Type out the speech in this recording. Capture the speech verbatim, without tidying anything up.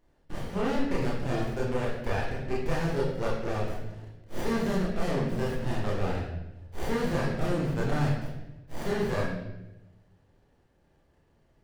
Flapping upon the workback and bedazzled blood blood. Susan owned this candlelight. Susan owned the night. Susan.